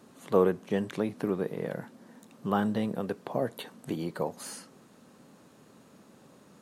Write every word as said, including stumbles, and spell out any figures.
floated gently through the air, landing on the parked vehicles.